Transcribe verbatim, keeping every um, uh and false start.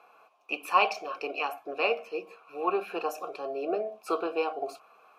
Die Zeit nach dem Ersten Weltkrieg wurde für das Unternehmen zur Bewährungs-